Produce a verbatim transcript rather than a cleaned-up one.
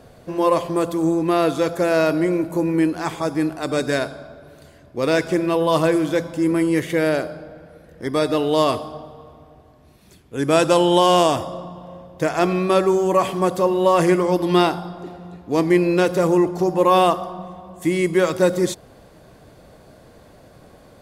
ورحمته ما زكى منكم من أحد أبدا، ولكن الله يزكي من يشاء. عباد الله عباد الله تأملوا رحمة الله العظمى ومنته الكبرى في بعثة